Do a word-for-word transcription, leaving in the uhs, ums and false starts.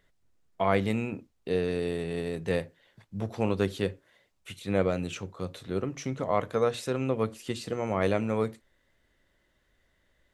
Ailenin eee, de bu konudaki fikrine ben de çok katılıyorum. Çünkü arkadaşlarımla vakit geçirmem, ailemle vakit